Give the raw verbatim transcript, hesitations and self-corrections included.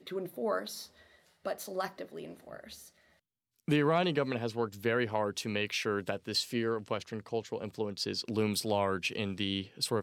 to enforce, but selectively enforce. The Iranian government has worked very hard to make sure that this fear of Western cultural influences looms large in the sort of